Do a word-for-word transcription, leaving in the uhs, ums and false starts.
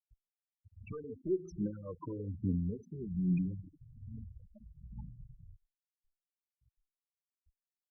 twenty-six now, according to Message Media.